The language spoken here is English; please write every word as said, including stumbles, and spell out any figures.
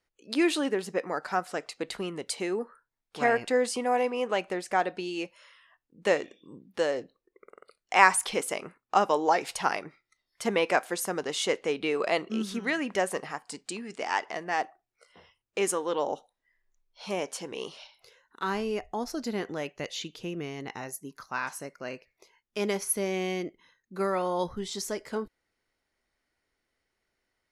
usually there's a bit more conflict between the two characters, right. You know what I mean? Like, there's got to be the the ass-kissing of a lifetime to make up for some of the shit they do. And mm-hmm. he really doesn't have to do that. And that is a little heh to me. I also didn't like that she came in as the classic, like, innocent girl who's just like, com-